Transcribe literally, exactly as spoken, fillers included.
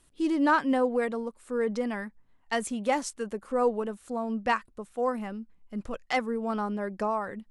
He did not know where to look for a dinner, as he guessed that the crow would have flown back before him and put everyone on their guard.